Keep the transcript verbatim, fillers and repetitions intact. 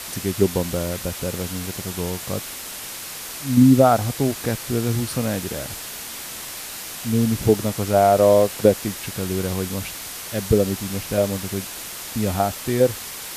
Kicsit jobban be, betervezni ezeket a dolgokat. Mi várható kétezer-huszonegyre? Nőni fognak az árak, vetítsük előre, hogy most ebből, amit így most elmondok, hogy mi a háttér.